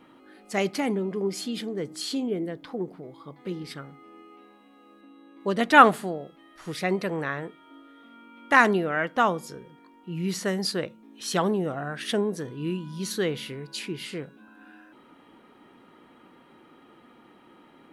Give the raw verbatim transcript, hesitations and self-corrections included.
在战争中牺牲的亲人的痛苦和悲伤。我的丈夫浦山正男，大女儿道子于三岁，小女儿生子于一岁时去世。